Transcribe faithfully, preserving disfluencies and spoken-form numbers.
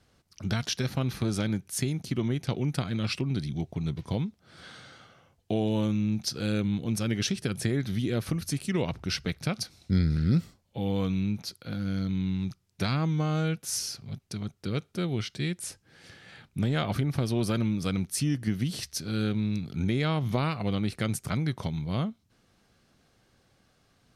Da hat Stefan für seine zehn Kilometer unter einer Stunde die Urkunde bekommen und ähm, uns seine Geschichte erzählt, wie er fünfzig Kilo abgespeckt hat. Mhm. Und ähm, damals, warte, warte, warte, wo steht's? Naja, auf jeden Fall so seinem, seinem Zielgewicht ähm, näher war, aber noch nicht ganz dran gekommen war.